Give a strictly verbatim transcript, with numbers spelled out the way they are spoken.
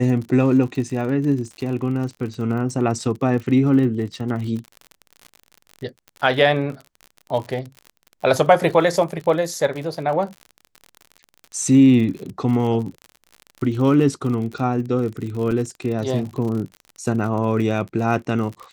ejemplo, lo que sé a veces es que algunas personas a la sopa de frijoles le echan ají. Ya. Allá en... Ok. ¿A la sopa de frijoles son frijoles servidos en agua? Sí, como frijoles con un caldo de frijoles que hacen Yeah. con zanahoria, plátano